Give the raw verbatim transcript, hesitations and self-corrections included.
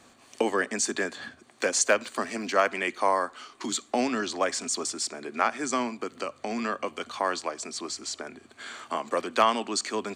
over an incident that stemmed from him driving a car whose owner's license was suspended. Not his own, but the owner of the car's license was suspended. Um, Brother Donald was killed in